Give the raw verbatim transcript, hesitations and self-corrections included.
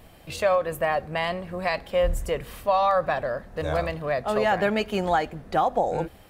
Showed is that men who had kids did far better than yeah. women who had children. Oh yeah, they're making like double. Mm-hmm.